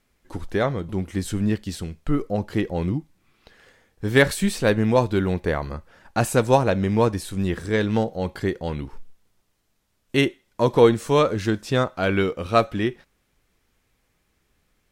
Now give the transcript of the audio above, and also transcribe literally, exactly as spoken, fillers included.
court terme, donc les souvenirs qui sont peu ancrés en nous, versus la mémoire de long terme, à savoir la mémoire des souvenirs réellement ancrés en nous. Et encore une fois, je tiens à le rappeler,